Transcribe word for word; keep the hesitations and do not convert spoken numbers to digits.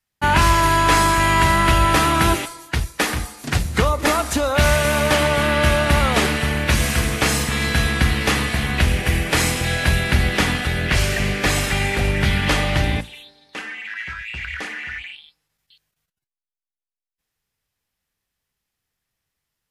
ก็เพราะเธอ